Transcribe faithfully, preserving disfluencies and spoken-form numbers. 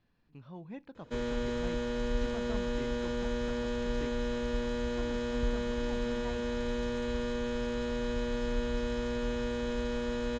Hầu hết các cặp vợ chồng hiện nay chưa quan tâm đến công tác sàng lọc trước sinh. Trong một chương trình ngày hôm nay,